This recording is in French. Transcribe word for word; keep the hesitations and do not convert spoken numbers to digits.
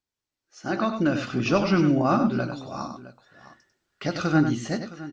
cinquante-neuf rue Georges Moy de la Croix, quatre-vingt-dix-sept,